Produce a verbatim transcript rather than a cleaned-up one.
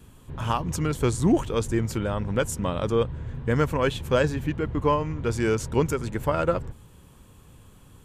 haben zumindest versucht, aus dem zu lernen vom letzten Mal. Also wir haben ja von euch fleißig Feedback bekommen, dass ihr es grundsätzlich gefeiert habt.